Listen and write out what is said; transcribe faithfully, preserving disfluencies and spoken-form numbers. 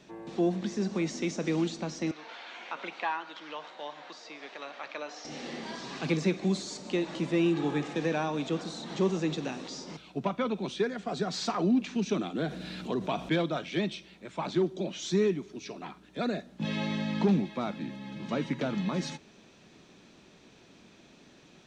O povo precisa conhecer e saber onde está sendo aplicado de melhor forma possível aquela, aquelas, aqueles recursos que, que vêm do governo federal e de, outros, de outras entidades. O papel do conselho é fazer a saúde funcionar, não é? Agora, o papel da gente é fazer o conselho funcionar, é ou não é? Com o P A B, vai ficar mais